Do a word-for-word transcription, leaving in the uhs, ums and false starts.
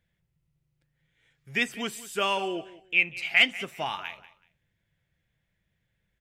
This was so intensified